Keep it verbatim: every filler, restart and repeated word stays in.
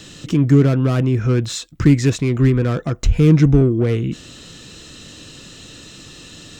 making good on Rodney Hood's pre-existing agreement are, are tangible ways